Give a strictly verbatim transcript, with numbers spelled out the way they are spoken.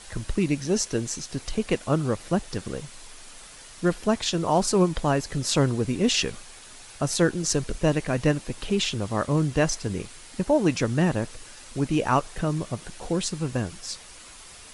Complete existence is to take it unreflectively. Reflection also implies concern with the issue, a certain sympathetic identification of our own destiny, if only dramatic, with the outcome of the course of events.